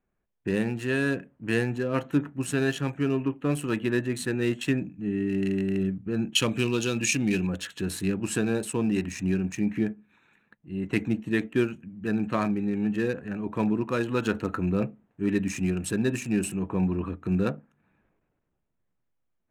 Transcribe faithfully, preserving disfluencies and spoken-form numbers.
Bence bence artık bu sene şampiyon olduktan sonra gelecek sene için e, ben şampiyon olacağını düşünmüyorum açıkçası. Ya bu sene son diye düşünüyorum. Çünkü e, teknik direktör benim tahminimce yani Okan Buruk ayrılacak takımdan. Öyle düşünüyorum. Sen ne düşünüyorsun Okan Buruk hakkında?